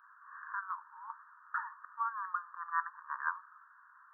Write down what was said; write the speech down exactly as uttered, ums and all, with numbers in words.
ฮัลโหลพวกนี้มึงเตรียมงานไปถึงไหนแล้ว